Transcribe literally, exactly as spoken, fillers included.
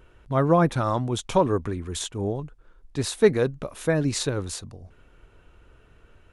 My right arm was tolerably restored, disfigured but fairly serviceable.